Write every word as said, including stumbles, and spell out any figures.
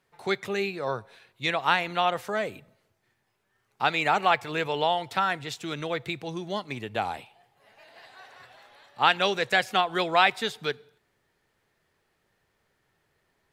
quickly, or, you know, I am not afraid. I mean, I'd like to live a long time just to annoy people who want me to die. I know that that's not real righteous, but